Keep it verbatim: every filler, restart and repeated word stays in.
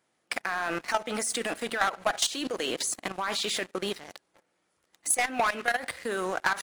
um, helping a student figure out what she believes and why she should believe it. Sam Weinberg, who